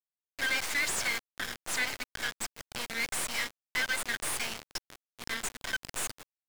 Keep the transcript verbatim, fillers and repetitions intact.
when I first had um, started my classes at the anorexia, I was not saved. You know, I was in public school.